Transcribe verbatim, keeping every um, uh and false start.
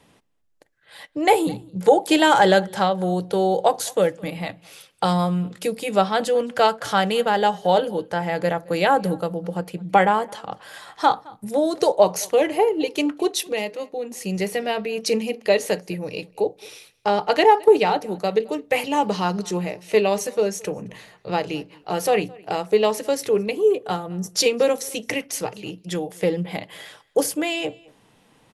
नहीं, वो किला अलग था, वो तो ऑक्सफोर्ड में है। अम, क्योंकि वहाँ जो उनका खाने वाला हॉल होता है, अगर आपको याद होगा, वो बहुत ही बड़ा था। हाँ, वो तो ऑक्सफोर्ड है, लेकिन कुछ महत्वपूर्ण सीन जैसे मैं अभी चिन्हित कर सकती हूँ एक को। अ, अगर आपको याद होगा, बिल्कुल पहला भाग जो है फिलोसोफर स्टोन वाली, सॉरी, फिलोसोफर स्टोन नहीं, चेम्बर ऑफ सीक्रेट्स वाली जो फिल्म है, उसमें